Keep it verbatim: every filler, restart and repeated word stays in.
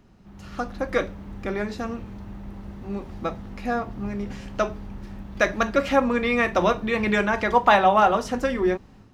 ถ้าถ้าเกิดแกเลี้ยงฉันแบบแค่มื้อนี้แต่แต่มันก็แค่มื้อนี้ไงแต่ว่าเดือนไงเดือนหน้าแกก็ไปแล้วอะแล้วฉันจะอยู่ยัง